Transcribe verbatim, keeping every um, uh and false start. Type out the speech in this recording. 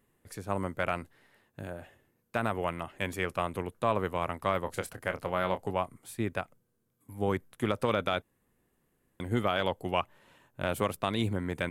Salmenperän äh, tänä vuonna ensi-iltaan on tullut Talvivaaran kaivoksesta kertova elokuva. Siitä voit kyllä todeta, että hyvä elokuva. Äh, suorastaan ihme, miten